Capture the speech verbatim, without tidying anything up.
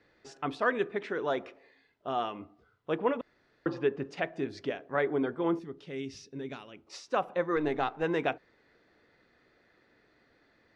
I'm starting to picture it like, um, like one of the words that detectives get, right? When they're going through a case and they got like stuff everywhere and they got, then they got